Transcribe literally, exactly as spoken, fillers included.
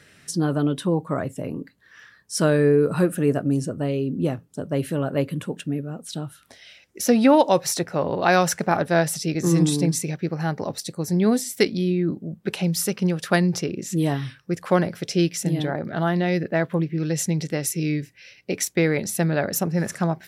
than a talker, I think. So hopefully that means that they, yeah, that they feel like they can talk to me about stuff. So your obstacle, I ask about adversity because it's mm. interesting to see how people handle obstacles. And yours is that you became sick in your twenties yeah. with chronic fatigue syndrome. Yeah. And I know that there are probably people listening to this who've experienced similar. It's something that's come up